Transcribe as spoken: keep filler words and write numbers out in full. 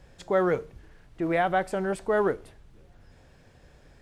square root. Do we have x under square root?